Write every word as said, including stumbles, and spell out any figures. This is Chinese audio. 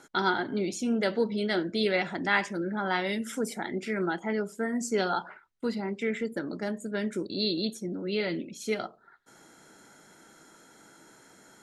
啊、呃，女性的不平等地位很大程度上来源于父权制嘛，他就分析了父权制是怎么跟资本主义一起奴役了女性。